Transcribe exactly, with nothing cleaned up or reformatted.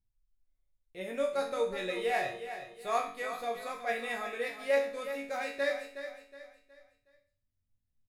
एहनो कतौ भेलैया सब केओ सबसँ पहिने हमरे किएक दोषी कहैत अछि?